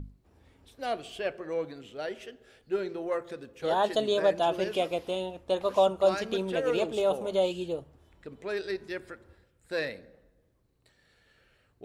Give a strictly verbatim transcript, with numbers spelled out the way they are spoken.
It's not a separate organization doing the work of the church. यार चलिए बता फिर क्या कहते हैं, तेरे को कौन कौन सी टीम लग रही है प्लेऑफ में जाएगी जो? Completely different thing.